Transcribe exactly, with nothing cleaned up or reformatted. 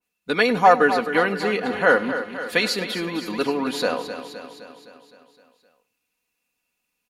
The main harbors of Guernsey and Herm face into the Little Roussel.